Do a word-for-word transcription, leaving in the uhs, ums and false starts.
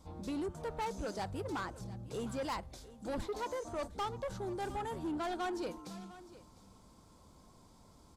বিলুপ্তপ্রায় প্রজাতির মাছ। এই জেলার বসিরহাটের প্রত্যন্ত সুন্দরবনের হিঙ্গলগঞ্জের